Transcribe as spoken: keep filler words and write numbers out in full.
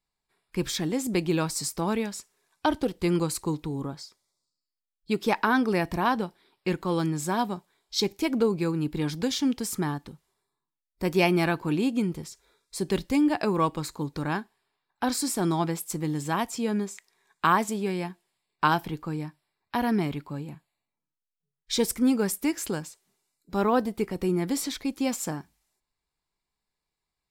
Kaip šalis be gilios istorijos ar turtingos kultūros. Juk jie anglai atrado ir kolonizavo šiek tiek daugiau nei prieš du šimtus metų. Tad jai nėra ko lygintis su turtinga Europos kultūra ar su senovės civilizacijomis Azijoje, Afrikoje ar Amerikoje. Šios knygos tikslas – parodyti, kad tai ne visiškai tiesa.